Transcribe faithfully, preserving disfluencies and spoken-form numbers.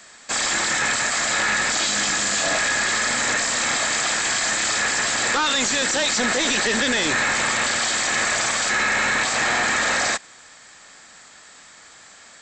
Darling's going to take some beating, isn't he?